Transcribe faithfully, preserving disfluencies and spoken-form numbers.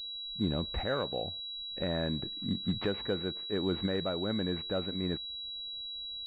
you know, terrible. And you, just because it's it was made by women is doesn't mean it's